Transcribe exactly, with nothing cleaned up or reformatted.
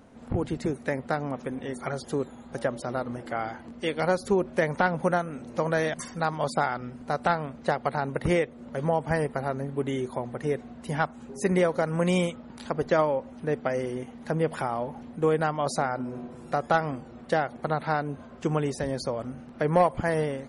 ผู้ที่ถูกแต่งตั้งมาเป็นเอกอัครราชทูตประจำสหรัฐอเมริกาเอกอัครราชทูตแต่งตั้งผู้นั้นต้องได้นำเอาสารตาตั้งจากประธานประเทศไปมอบให้ประธานาธิบดีของประเทศที่รับเช่นเดียวกันมื้อนี้ข้าพเจ้าได้ไปทำเนียบขาวโดยนำเอาสารตาตั้งจากประธานจุมลีสัญญสอนไปมอบให้